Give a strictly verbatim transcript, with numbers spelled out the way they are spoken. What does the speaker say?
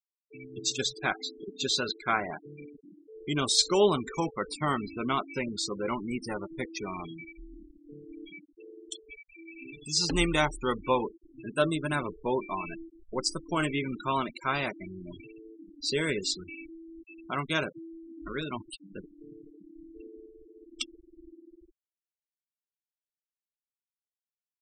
It's just text. It just says kayak. You know, skull and cope are terms. They're not things, so they don't need to have a picture on them. This is named after a boat. It doesn't even have a boat on it. What's the point of even calling it kayak anymore? Seriously. I don't get it. I really don't get it.